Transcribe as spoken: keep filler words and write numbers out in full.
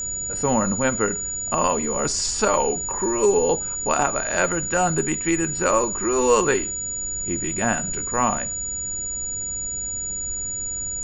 Thorne whimpered. "Oh, you are so cruel! What have I ever done to be treated so cruelly?" He began to cry.